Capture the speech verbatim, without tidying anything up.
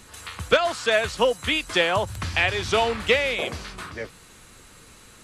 Bell says he'll beat Dale at his own game.